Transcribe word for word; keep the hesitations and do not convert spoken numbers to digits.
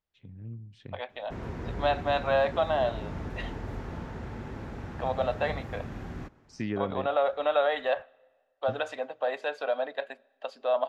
Sí, no sé. Porque al final me, me enredé con el, como con la técnica. Sí, yo Como que también. uno la, uno la ve y ya. ¿Cuál de los siguientes países de Sudamérica está está situado más